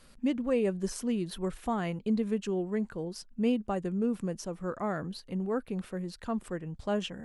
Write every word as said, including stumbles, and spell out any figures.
Midway of the sleeves were fine individual wrinkles made by the movements of her arms in working for his comfort and pleasure.